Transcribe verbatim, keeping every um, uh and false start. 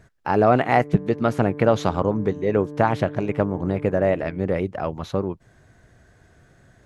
آه، لو انا قاعد في البيت مثلا كده وسهران بالليل وبتاع، شغال لي كام اغنيه كده، رايق الامير عيد او مسار